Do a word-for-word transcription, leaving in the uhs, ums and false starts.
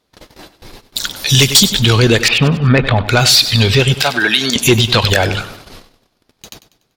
L'équipe de rédaction met en place une véritable ligne éditoriale.